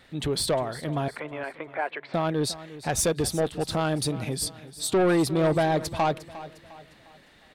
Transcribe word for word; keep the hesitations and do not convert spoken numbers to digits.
into a star, in my opinion. I think Patrick Saunders has said this multiple times in his stories, mailbags, podcasts.